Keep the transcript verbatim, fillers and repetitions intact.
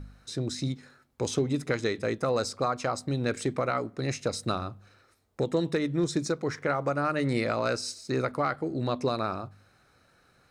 si musí posoudit každý. Tady ta lesklá část mi nepřipadá úplně šťastná. Po tom týdnu sice poškrábaná není, ale je taková jako umatlaná.